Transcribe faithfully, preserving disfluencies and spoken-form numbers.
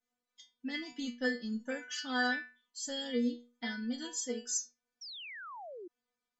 Many people in Berkshire, Surrey and Middlesex